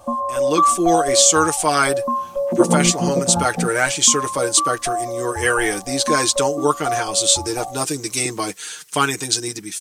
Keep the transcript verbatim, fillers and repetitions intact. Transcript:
and look for a certified professional home inspector, an ASHI certified inspector in your area. These guys don't work on houses, so they'd have nothing to gain by finding things that need to be fixed.